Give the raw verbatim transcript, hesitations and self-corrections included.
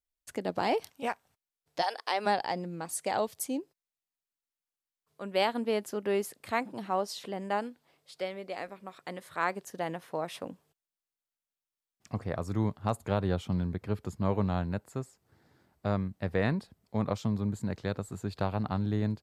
Maske dabei? Ja. Dann einmal eine Maske aufziehen. Und während wir jetzt so durchs Krankenhaus schlendern, stellen wir dir einfach noch eine Frage zu deiner Forschung. Okay, also du hast gerade ja schon den Begriff des neuronalen Netzes ähm, erwähnt und auch schon so ein bisschen erklärt, dass es sich daran anlehnt,